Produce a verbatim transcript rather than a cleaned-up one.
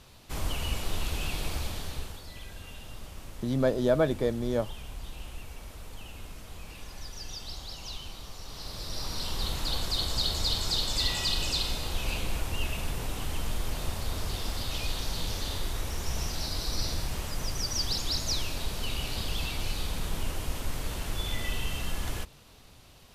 Yamal est quand même meilleur.